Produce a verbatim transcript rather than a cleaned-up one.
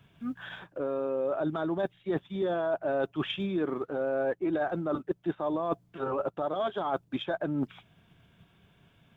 المعلومات السياسية تشير إلى أن الاتصالات تراجعت بشأن